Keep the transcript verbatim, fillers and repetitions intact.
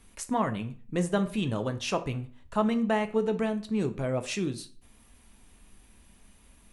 Next morning, Miss Damfino went shopping, coming back with a brand new pair of shoes.